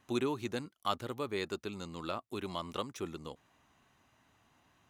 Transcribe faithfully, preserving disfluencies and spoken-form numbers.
പുരോഹിതൻ അഥർവവേദത്തിൽ നിന്നുള്ള ഒരു മന്ത്രം ചൊല്ലുന്നു.